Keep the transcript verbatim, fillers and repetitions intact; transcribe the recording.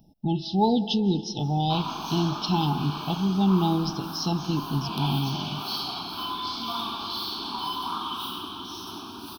When four Druids arrive in town, everyone knows that something is going on.